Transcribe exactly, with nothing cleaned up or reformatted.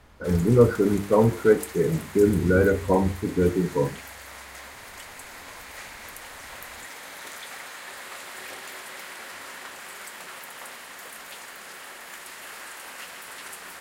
Einen wunderschönen Soundtrack, der im Film leider kaum zu Geltung kommt.